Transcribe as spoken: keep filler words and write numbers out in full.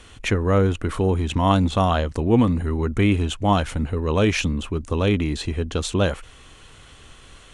which arose before his mind's eye of the woman who would be his wife and her relations with the ladies he had just left.